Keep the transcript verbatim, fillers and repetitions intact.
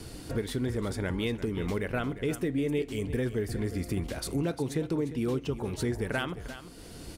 versiones de almacenamiento y memoria RAM. Este viene en tres versiones distintas, una con ciento veintiocho con seis de RAM,